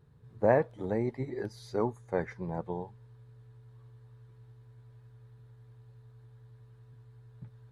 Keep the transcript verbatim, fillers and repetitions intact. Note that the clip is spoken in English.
That lady is so fashionable!